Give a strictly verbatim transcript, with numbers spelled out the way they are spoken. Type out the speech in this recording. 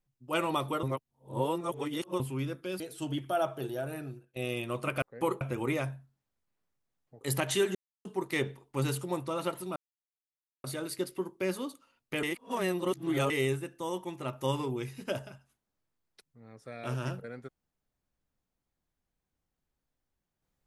Bueno, me acuerdo, no, oh, no, oye, cuando subí de peso, subí para pelear en, en otra cate- Ok, por categoría. ok. Está chido el jiu-jitsu porque, pues es como en todas las artes marciales que es por pesos, pero en Bros. Es de todo contra todo, güey. O sea, Ajá. diferentes.